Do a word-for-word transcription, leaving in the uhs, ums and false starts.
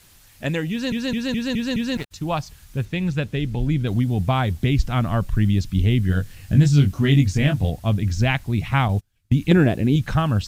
And they're using, using, using, using, using, using to us the things that they believe that we will buy based on our previous behavior. And this is a great example of exactly how the internet and e-commerce